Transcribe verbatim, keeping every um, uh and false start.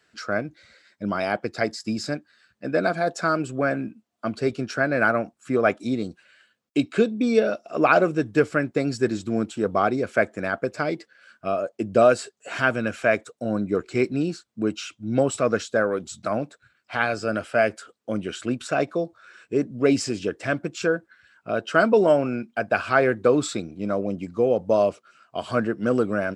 Tren, and my appetite's decent. And then I've had times when I'm taking Tren and I don't feel like eating. It could be a, a lot of the different things that it's doing to your body affecting appetite. Uh, it does have an effect on your kidneys, which most other steroids don't. Has an effect on your sleep cycle. It raises your temperature. Uh, Trenbolone at the higher dosing, you know, when you go above one hundred milligrams